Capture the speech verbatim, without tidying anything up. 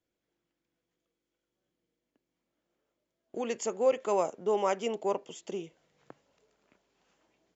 улица горького дом один корпус три